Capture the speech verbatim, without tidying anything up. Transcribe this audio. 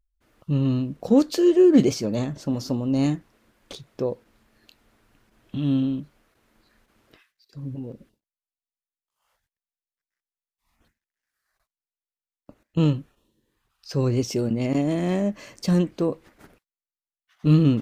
うん、交通ルールですよね、そもそもね。きっと。うん。そう。うん。そうですよね。ちゃんと、うん。